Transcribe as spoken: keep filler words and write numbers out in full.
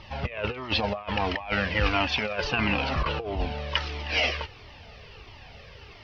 Yeah, there was a lot more water in here when I was here last time, and it was cold.